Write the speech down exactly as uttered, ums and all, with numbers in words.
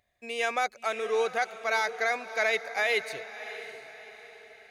नियमक अनुरोधक पराक्रम करैत अछि।